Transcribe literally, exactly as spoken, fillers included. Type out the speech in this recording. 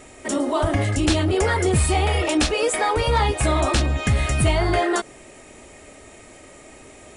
The one, you hear me what me say, in peace now we light on. Tell them